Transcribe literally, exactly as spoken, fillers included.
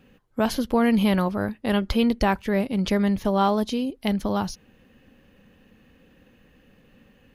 Russ was born in Hanover and obtained a doctorate in German philology and philosophy.